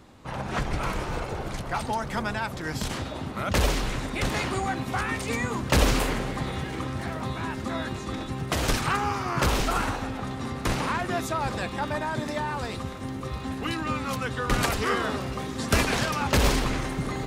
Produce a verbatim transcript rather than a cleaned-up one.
Got more coming after us. Huh? You think we wouldn't find you? Arrow bastards! Ah! Behind us on they're coming out of the alley. We run the liquor around here. Stay the hell out.